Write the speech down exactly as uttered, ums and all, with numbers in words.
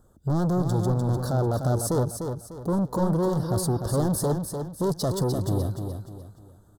ᱱᱚᱣᱟ ᱫᱚ ᱡᱚᱡᱚᱢ ᱱᱟᱠᱷᱟ ᱞᱟᱛᱟᱨ ᱥᱮᱫ ᱯᱩᱱ ᱠᱚᱬ ᱨᱮ ᱦᱟᱹᱥᱩ ᱛᱷᱟᱭᱟᱝ ᱥᱮᱫ ᱮ ᱪᱟᱪᱳ ᱤᱫᱤᱭᱟ।